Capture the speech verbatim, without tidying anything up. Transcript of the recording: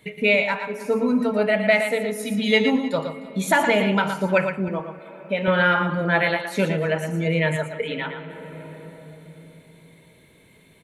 Perché a questo punto potrebbe essere possibile tutto. Chissà se è rimasto qualcuno che non ha avuto una relazione con la signorina Sabrina.